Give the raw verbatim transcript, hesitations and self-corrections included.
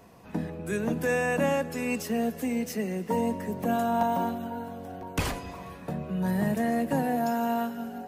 दिल तेरे पीछे पीछे देखता मैं रह गया।